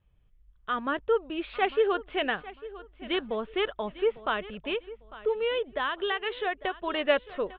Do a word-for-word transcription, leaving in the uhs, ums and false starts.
আমার তো বিশ্বাসই হচ্ছে না যে বসের অফিস পার্টিতে তুমি ওই দাগ লাগা শার্টটা পরে যাচ্ছ।